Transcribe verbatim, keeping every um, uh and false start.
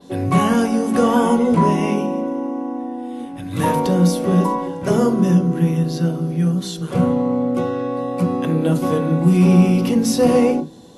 And now you've gone away and left us with the memories of your smile, and nothing we can say